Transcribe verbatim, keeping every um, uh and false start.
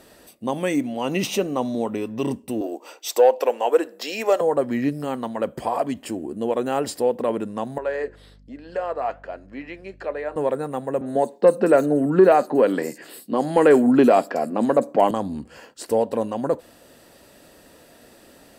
നമ്മെ ഈ മനുഷ്യൻ നമ്മോട് എതിർത്തു. സ്തോത്രം. അവർ ജീവനോടെ വിഴുങ്ങാൻ നമ്മളെ ഭാവിച്ചു എന്ന് പറഞ്ഞാൽ സ്തോത്രം, അവർ നമ്മളെ ഇല്ലാതാക്കാൻ, വിഴുങ്ങിക്കളയാന്ന് പറഞ്ഞാൽ നമ്മളെ മൊത്തത്തിൽ അങ്ങ് ഉള്ളിലാക്കുമല്ലേ, നമ്മളെ ഉള്ളിലാക്കാൻ, നമ്മുടെ പണം, സ്തോത്രം, നമ്മുടെ